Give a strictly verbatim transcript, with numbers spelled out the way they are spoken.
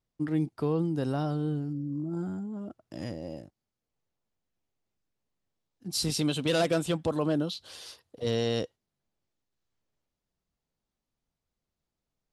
Un rincón del alma. eh, Sí, si me supiera la canción por lo menos. Eh,